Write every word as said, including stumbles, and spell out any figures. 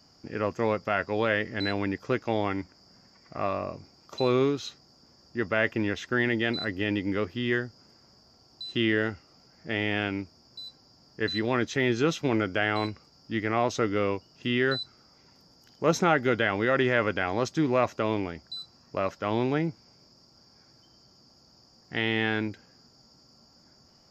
it'll throw it back away. And then when you click on uh, close, you're back in your screen again. Again, you can go here, here, and if you want to change this one to down, you can also go here. Let's not go down. We already have it down. Let's do left only. Left only. And